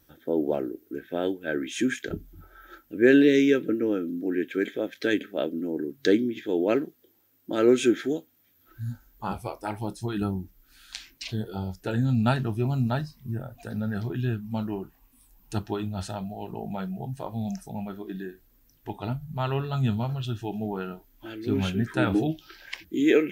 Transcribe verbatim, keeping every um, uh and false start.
a whaualo, le whau Harry Schuster. A vele ia vano e mo le tuel whaftai le whaavano lo taimi whaualo, ma lo so fua. Ma whaatal whaatoi lau, tainga nai, lo vionga nai, ia taina ne hoi le malo tapo inga sa mo lo mai mo, whaavonga mfonga mai hoi le pokala, ma lo langi mama so fo mo e lau. So mai ni tai fu. I